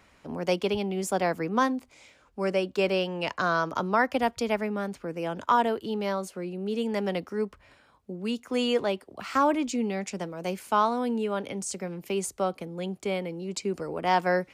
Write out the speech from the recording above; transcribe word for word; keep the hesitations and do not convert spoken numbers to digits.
Were they getting a newsletter every month? Were they getting um, a market update every month? Were they on auto emails? Were you meeting them in a group weekly? Like, how did you nurture them? Are they following you on Instagram and Facebook and LinkedIn and YouTube or whatever?